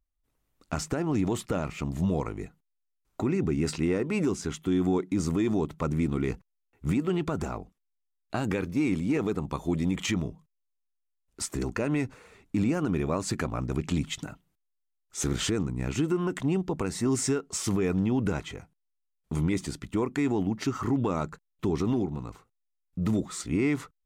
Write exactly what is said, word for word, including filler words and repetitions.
Оставил его старшим в Морове. Кулиба, если и обиделся, что его из воевод подвинули, виду не подал. А Гордей Илье в этом походе ни к чему. Стрелками Илья намеревался командовать лично. Совершенно неожиданно к ним попросился Свен Неудача. Вместе с пятеркой его лучших рубак, тоже Нурманов. Двух свеев,